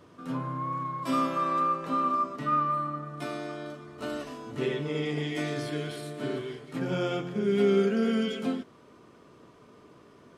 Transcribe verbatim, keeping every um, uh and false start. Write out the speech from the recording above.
Deniz üstü köpürür.